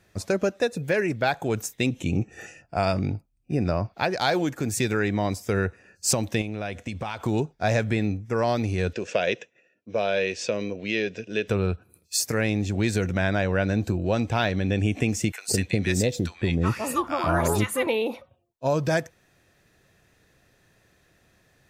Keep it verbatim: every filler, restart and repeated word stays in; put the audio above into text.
monster, but that's very backwards thinking. Um, you know, I, I would consider a monster something like the Baku I have been drawn here to fight by some weird little strange wizard man I ran into one time, and then he thinks he can send a message to me. me. That's the worst, isn't he? Oh, that